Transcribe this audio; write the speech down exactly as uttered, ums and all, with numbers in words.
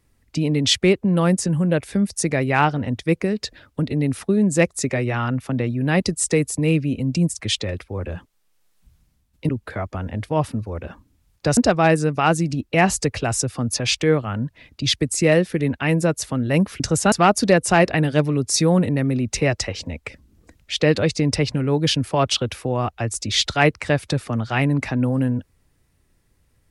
die in den späten neunzehnhundertfünfziger Jahren entwickelt und in den frühen sechziger Jahren von der United States Navy in Dienst gestellt wurde. In Flugkörpern entworfen wurde. Interessanterweise war sie die erste Klasse von Zerstörern, die speziell für den Einsatz von Lenkflugzeugen. Interessant war zu der Zeit eine Revolution in der Militärtechnik. Stellt euch den technologischen Fortschritt vor, als die Streitkräfte von reinen Kanonen